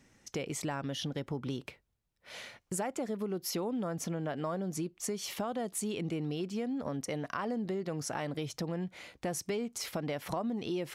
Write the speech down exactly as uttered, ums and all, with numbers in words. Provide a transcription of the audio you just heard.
der Islamischen Republik. Seit der Revolution neunzehnhundertneunundsiebzig fördert sie in den Medien und in allen Bildungseinrichtungen das Bild von der frommen Ehefrau